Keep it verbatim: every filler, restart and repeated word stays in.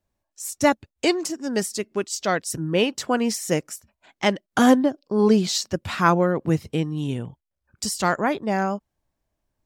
Step into the Mystic, which starts May twenty-sixth, and unleash the power within you. To start right now,